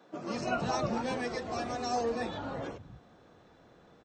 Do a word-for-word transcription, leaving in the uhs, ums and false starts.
Diesen Tag können wir mit einmal nach Hause.